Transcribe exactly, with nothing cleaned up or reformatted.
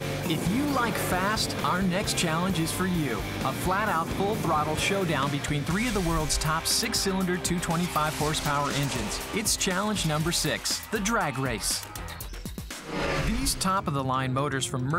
If you like fast, our next challenge is for you. A flat-out, full-throttle showdown between three of the world's top six-cylinder two twenty-five horsepower engines. It's challenge number six, the drag race. These top-of-the-line motors from Mercedes